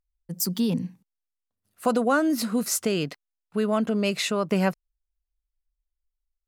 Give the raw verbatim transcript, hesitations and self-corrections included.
zu gehen. For the ones who've stayed, we want to make sure they have